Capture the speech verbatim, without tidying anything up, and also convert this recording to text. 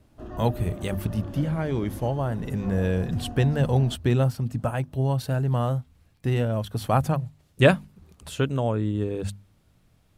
Okay, jamen fordi de har jo i forvejen en, øh, en spændende ung spiller, som de bare ikke bruger særlig meget. Det er Oscar Svartang. Ja, sytten-årig øh,